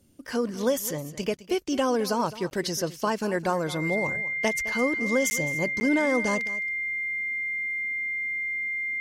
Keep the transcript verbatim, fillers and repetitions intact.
Code LISTEN to get fifty dollars off your purchase of five hundred dollars or more. That's code LISTEN at Blue Nile dot com.